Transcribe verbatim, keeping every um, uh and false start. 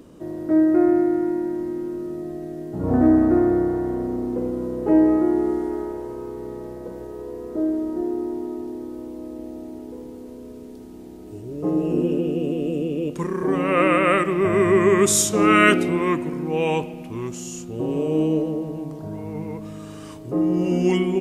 Cette grotte sombre où